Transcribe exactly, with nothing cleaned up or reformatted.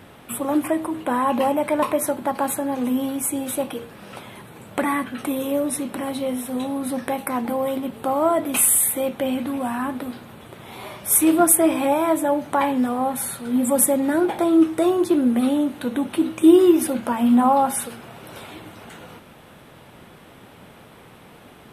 fulano foi culpado, olha aquela pessoa que tá passando ali, isso, isso e aquilo. Para Deus e para Jesus, o pecador, ele pode ser perdoado. Se você reza o Pai Nosso e você não tem entendimento do que diz o Pai Nosso,